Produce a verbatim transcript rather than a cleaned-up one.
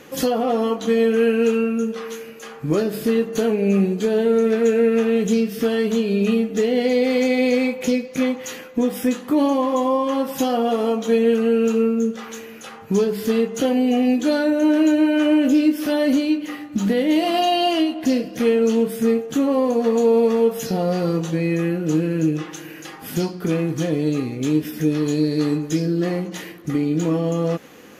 साबिर व सितमगर ही सही देख के उसको साबिर व सितमगर ही सही देख के उसको साबिर शुक्र है इस दिल बीमार